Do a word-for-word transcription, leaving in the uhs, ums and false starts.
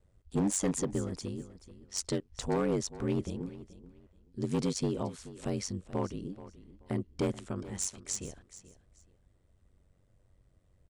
insensibility, stertorous breathing, lividity of face and body, and death from asphyxia.